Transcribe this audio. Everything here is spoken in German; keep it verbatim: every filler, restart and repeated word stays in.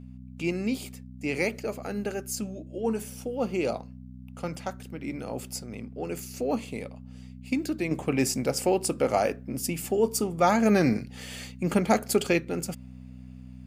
Geh nicht direkt auf andere zu, ohne vorher Kontakt mit ihnen aufzunehmen, ohne vorher hinter den Kulissen das vorzubereiten, sie vorzuwarnen, in Kontakt zu treten und zu